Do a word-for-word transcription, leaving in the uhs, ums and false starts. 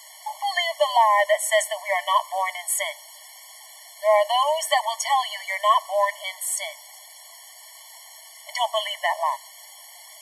who believe the lie that says that we are not born in sin. There are those that will tell you you're not born in sin. And don't believe that lie.